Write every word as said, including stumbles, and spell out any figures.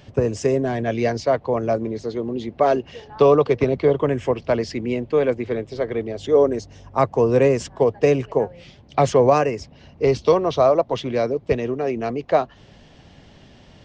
del SENA en alianza con la administración municipal, todo lo que tiene que ver con el fortalecimiento de las diferentes agremiaciones, ACODRES, COTELCO, ASOBARES. Esto nos ha dado la posibilidad de obtener una dinámica